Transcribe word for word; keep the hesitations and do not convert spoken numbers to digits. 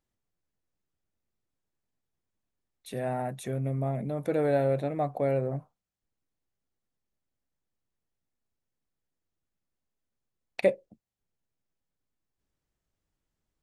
Ya, yo no me... No, pero la verdad no me acuerdo. ¿Qué?